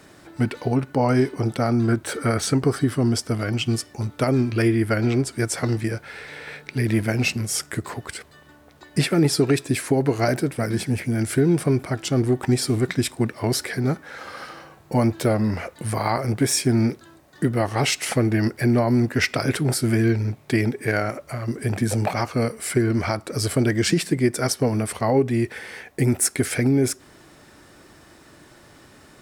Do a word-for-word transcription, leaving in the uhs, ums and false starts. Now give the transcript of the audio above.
mit Oldboy und dann mit äh, Sympathy for Mister Vengeance und dann Lady Vengeance. Jetzt haben wir Lady Vengeance geguckt. Ich war nicht so richtig vorbereitet, weil ich mich mit den Filmen von Park Chan-wook nicht so wirklich gut auskenne und ähm, war ein bisschen überrascht von dem enormen Gestaltungswillen, den er ähm, in diesem Rache-Film hat. Also von der Geschichte geht es erstmal um eine Frau, die ins Gefängnis